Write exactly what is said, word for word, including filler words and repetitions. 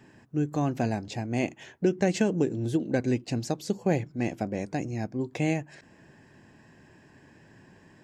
Nuôi con và làm cha mẹ được tài trợ bởi ứng dụng đặt lịch chăm sóc sức khỏe mẹ và bé tại nhà Bluecare.